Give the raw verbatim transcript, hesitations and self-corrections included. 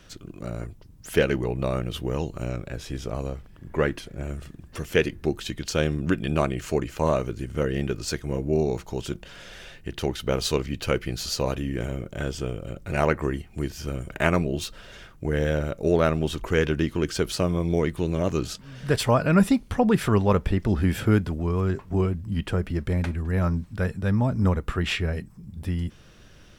uh, fairly well known as well uh, as his other great uh, prophetic books, you could say, written in nineteen forty-five at the very end of the Second World War. Of course, it it talks about a sort of utopian society uh, as a, an allegory with uh, animals, where all animals are created equal except some are more equal than others. That's right. And I think probably for a lot of people who've heard the word, word utopia bandied around, they, they might not appreciate the